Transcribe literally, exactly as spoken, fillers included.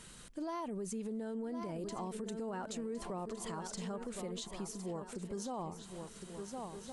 The latter was even known one day to offer to go out to Ruth Roberts' house to help her finish a piece of work for the bazaar.